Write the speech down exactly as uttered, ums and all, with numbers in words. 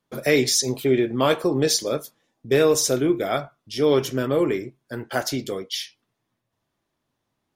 of Ace included Michael Mislove, Bill Saluga, George Memoli, and Patty Deutsch.